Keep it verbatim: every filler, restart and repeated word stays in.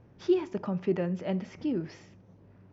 He has the confidence and the skills.